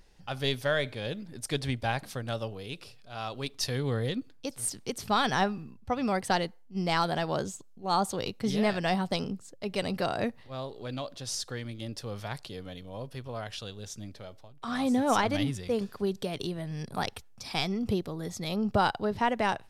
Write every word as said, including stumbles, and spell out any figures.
I've been very good. It's good to be back for another week. Uh, week two we're in. It's it's fun. I'm probably more excited now than I was last week because yeah. you never know how things are going to go. Well, we're not just screaming into a vacuum anymore. People are actually listening to our podcast. I know. It's I amazing. didn't think we'd get even like ten people listening, but we've had about